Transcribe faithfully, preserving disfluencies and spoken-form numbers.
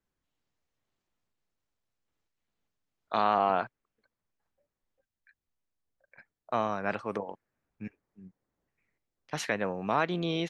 ああ、ああ、なるほど。うんうん。確かにでも周りに